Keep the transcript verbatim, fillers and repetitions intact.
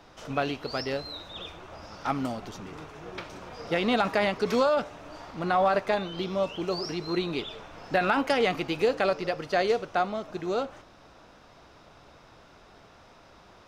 kembali kepada U M N O itu sendiri. Yang ini langkah yang kedua, menawarkan lima puluh ribu ringgit. Dan langkah yang ketiga, kalau tidak percaya, pertama, kedua,